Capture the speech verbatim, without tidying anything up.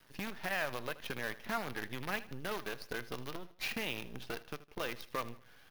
If you have a lectionary calendar, you might notice there's a little change that took place from